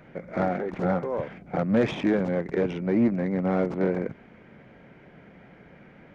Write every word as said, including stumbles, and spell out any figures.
I, I, I missed you in, in the evening, and I've uh,